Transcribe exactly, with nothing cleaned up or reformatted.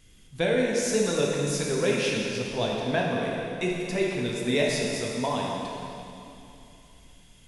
Very similar considerations apply to memory, if taken as the essence of mind.